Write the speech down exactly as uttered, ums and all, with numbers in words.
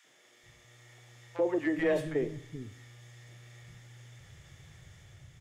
What would your guess be?